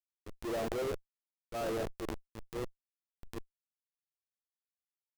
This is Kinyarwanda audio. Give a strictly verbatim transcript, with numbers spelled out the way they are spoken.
kugira ngo bayakurikije